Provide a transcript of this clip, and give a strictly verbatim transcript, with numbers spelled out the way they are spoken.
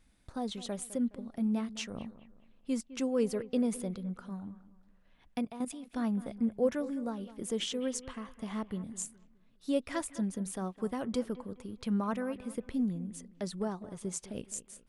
Pleasures are simple and natural. His joys are innocent and calm. And as he finds that an orderly life is the surest path to happiness, he accustoms himself without difficulty to moderate his opinions as well as his tastes.